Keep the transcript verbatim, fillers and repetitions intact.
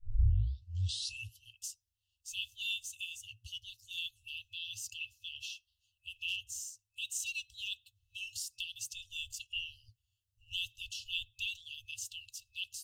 Safewaves. Safewaves is a publicly run uh, skate fish, and that's it's set up like most Dynasty leagues are, with a trade deadline that starts next